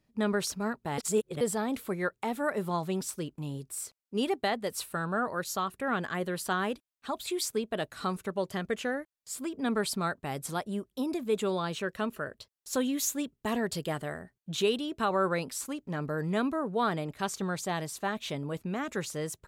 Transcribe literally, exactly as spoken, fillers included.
Number Smart Beds is designed for your ever-evolving sleep needs. Need a bed that's firmer or softer on either side? Helps you sleep at a comfortable temperature? Sleep Number Smart Beds let you individualize your comfort, so you sleep better together. J D Power ranks Sleep Number number one in customer satisfaction with mattresses